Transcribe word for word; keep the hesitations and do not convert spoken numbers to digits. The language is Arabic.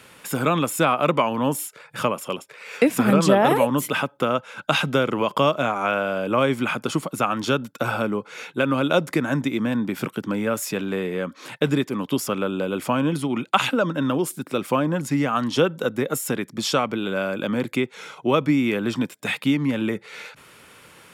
سهران للساعة أربعة ونص، خلاص خلاص سهران للأربعة ونص لحتى أحضر وقائع لايف لحتى أشوف إذا عن جد تأهلوا، لأنه هالقد كان عندي إيمان بفرقة مياس يلي قدرت إنه توصل للفاينلز. والأحلى من إنه وصلت للفاينلز هي عن جد قد أثرت بالشعب الأمريكي وبلجنة التحكيم يلي